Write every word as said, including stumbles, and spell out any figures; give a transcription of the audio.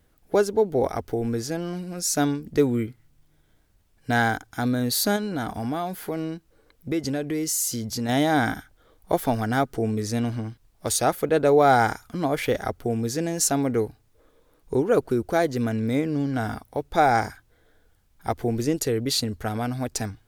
Wɔdze bɔbɔ apɔwmudzen ho nsɛm dawur. Na amansuon na ɔmanfo no begyina do esi gyinae a ɔfa hɔn apɔwmudzen ho. Ɔsoafo dadaw a na ɔhwɛ apɔwmudzen nsɛm do. Owura Kwaku Agyeman Manu na ɔpaa apɔwmudzen television prama no ho tam.